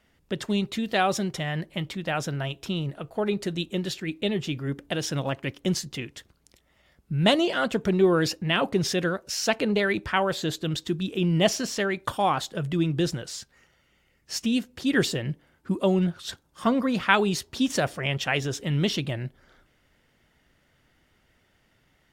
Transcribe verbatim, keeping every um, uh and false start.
between two thousand ten and two thousand nineteen, according to the industry energy group Edison Electric Institute. Many entrepreneurs now consider secondary power systems to be a necessary cost of doing business. Steve Peterson, who owns Hungry Howie's pizza franchises in Michigan,